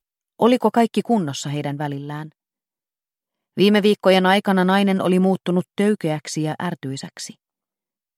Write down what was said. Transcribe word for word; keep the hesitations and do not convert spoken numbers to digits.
Oliko kaikki kunnossa heidän välillään? Viime viikkojen aikana nainen oli muuttunut töykeäksi ja ärtyisäksi.